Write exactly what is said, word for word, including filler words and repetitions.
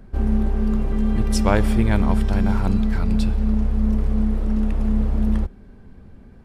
mit zwei Fingern auf deine Handkante.